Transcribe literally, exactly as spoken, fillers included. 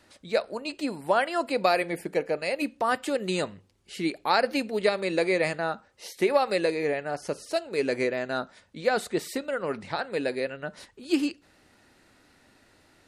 یا انہی کی وانیوں کے بارے میں فکر کرنا، یعنی پانچوں نیم، شری آرتی پوجا میں لگے رہنا، سیوا میں لگے رہنا، ستسنگ میں لگے رہنا، یا اس کے سمرن اور دھیان میں لگے رہنا، یہی